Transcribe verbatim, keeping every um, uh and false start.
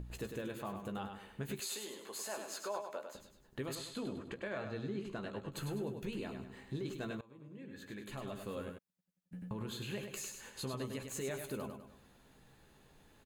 efter elefanterna, men fick syn på sällskapet. Det var stort, ödleliknande och på två ben, liknande vad vi nu skulle kalla för Horus Rex, som hade gett sig efter dem.